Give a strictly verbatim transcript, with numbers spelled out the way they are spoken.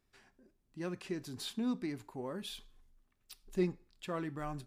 The other kids and Snoopy, of course, think Charlie Brown's